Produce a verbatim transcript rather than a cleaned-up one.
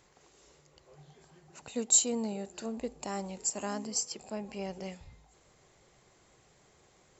включи на ютубе танец радости победы